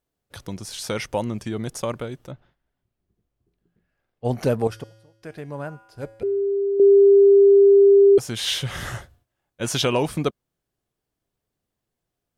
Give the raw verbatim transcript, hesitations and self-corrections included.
Und es ist sehr spannend, hier mitzuarbeiten. Und äh, wo steht der im Moment? Höppe? Es ist, es ist ein laufender